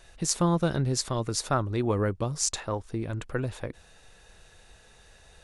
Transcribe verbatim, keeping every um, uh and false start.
His father and his father's family were robust, healthy, and prolific.